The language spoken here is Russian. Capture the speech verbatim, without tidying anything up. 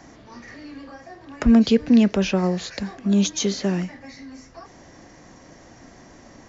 помоги мне пожалуйста не исчезай